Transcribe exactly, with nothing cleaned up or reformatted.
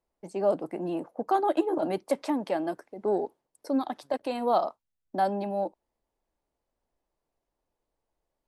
違う時に他の犬がめっちゃキャンキャン鳴くけど、その秋田犬は何にも